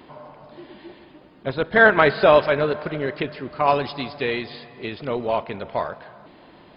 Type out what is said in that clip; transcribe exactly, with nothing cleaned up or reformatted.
As a parent myself, I know that putting your kid through college these days is no walk in the park.